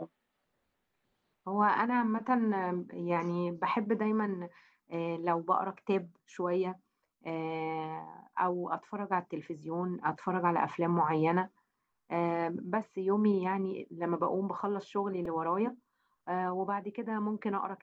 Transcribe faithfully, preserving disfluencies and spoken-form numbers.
هو انا عامه يعني بحب دايما، آه، لو بقرا كتاب شويه، آه، او اتفرج على التلفزيون، اتفرج على افلام معينه. آه، بس يومي يعني لما بقوم بخلص شغلي اللي ورايا، آه، وبعد كده ممكن اقرا